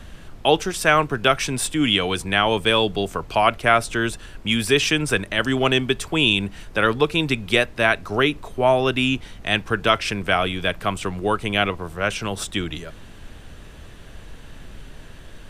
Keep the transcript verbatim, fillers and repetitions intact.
Ultrasound Production Studio is now available for podcasters, musicians, and everyone in between that are looking to get that great quality and production value that comes from working at a professional studio.